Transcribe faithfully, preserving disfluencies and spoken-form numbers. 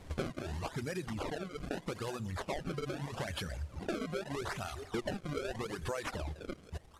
Committed to solar typical and installed manufacturing. List time. Elevated price down.